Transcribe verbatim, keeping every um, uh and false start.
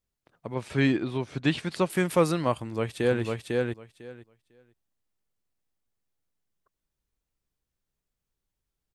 Aber für, so für dich wird es auf jeden Fall Sinn machen, sag ich dir ehrlich. Sag ich dir ehrlich. Sag ich dir ehrlich.